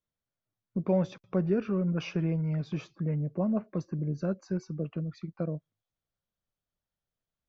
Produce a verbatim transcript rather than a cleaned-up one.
Мы полностью поддерживаем расширение и осуществление планов по стабилизации освобожденных секторов.